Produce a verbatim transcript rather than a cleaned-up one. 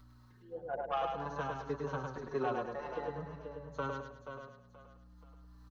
हर बात में संस्कृति संस्कृति ला देते हैं।